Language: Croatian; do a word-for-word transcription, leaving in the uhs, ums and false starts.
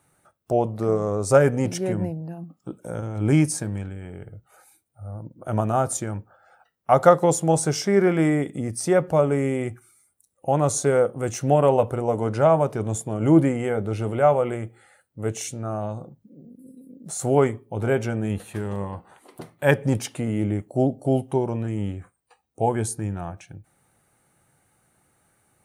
pod zajedničkim Jednim, da. licem ili emanacijom. A kako smo se širili i cijepali, ona se već morala prilagođavati, odnosno ljudi je doživljavali već na svoj određenih etnički ili kulturni, povijesni način.